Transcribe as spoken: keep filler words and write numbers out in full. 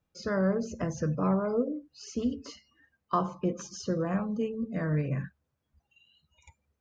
serves as a borough seat of its surrounding area.